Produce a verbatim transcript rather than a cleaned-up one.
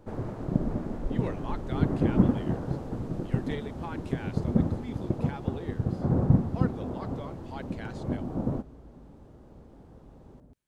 You are Locked On Cavaliers, your daily podcast on the Cleveland Cavaliers, part of the Locked On Podcast Network.